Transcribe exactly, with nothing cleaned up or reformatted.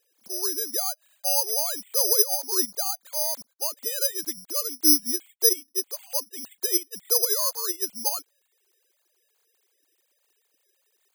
Corey, they've got online Subway Armory dot com. Montana is a gun enthusiast state. It's a hunting state, and Subway Armory is Montana.